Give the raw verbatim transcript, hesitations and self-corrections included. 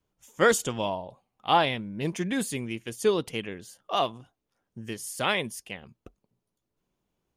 First of all, I am introducing the facilitators of this science camp.